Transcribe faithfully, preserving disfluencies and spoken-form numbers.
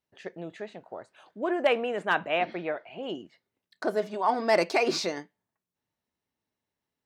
tr- nutrition course. What do they mean it's not bad for your age? Because if you on medication,